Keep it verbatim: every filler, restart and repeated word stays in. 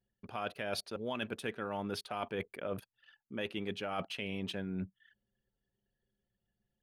podcasts, one in particular on this topic of making a job change and